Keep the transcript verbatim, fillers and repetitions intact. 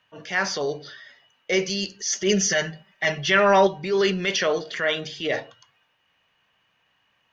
Castle, Eddie Stinson, and General Billy Mitchell trained here.